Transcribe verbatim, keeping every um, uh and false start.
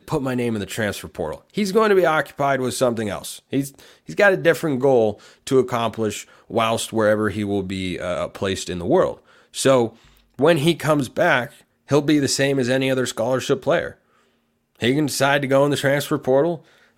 put my name in the transfer portal. He's going to be occupied with something else. He's he's got a different goal to accomplish whilst wherever he will be uh, placed in the world. So when he comes back, he'll be the same as any other scholarship player. He can decide to go in the transfer portal